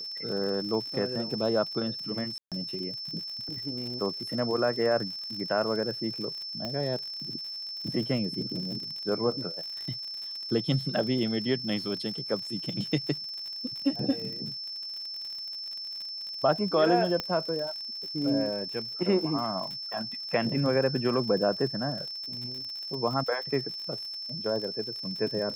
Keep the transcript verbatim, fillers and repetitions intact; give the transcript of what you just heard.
लोग कहते हैं कि भाई आपको इंस्ट्रूमेंट्स आने चाहिए। तो किसी ने बोला कि यार गिटार वगैरह सीख लो। मैं कहा यार सीखेंगे सीखेंगे जरूरत तो है लेकिन अभी इमीडिएट नहीं सोचें कि कब सीखेंगे बाकी कॉलेज में जब था तो यार जब हाँ कैंटीन वगैरह पे जो लोग बजाते थे ना यार तो वहाँ बैठ के बस एंजॉय करते थे, सुनते थे यार